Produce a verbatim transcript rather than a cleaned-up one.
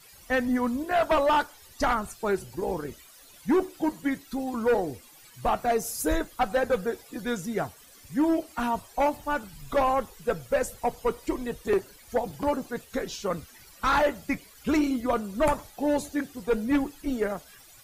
and you never lack chance for his glory. You could be too low, but I say at the end of the, this year, you have offered God the best opportunity for glorification. I declare you are not closing to the new year